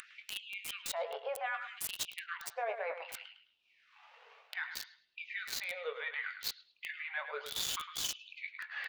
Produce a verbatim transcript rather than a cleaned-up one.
Uh, is there a very, very briefly? Yes. If you've seen the videos, you mean it was so